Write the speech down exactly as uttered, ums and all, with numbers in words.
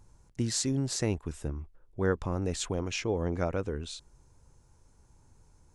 These soon sank with them, whereupon they swam ashore and got others.